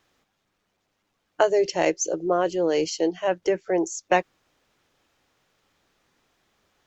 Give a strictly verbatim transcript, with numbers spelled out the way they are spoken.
Other types of modulation have different spectral